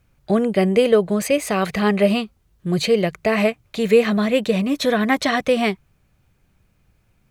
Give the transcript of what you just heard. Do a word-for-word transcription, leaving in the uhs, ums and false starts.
उन गंदे लोगों से सावधान रहें। मुझे लगता है कि वे हमारे गहने चुराना चाहते हैं।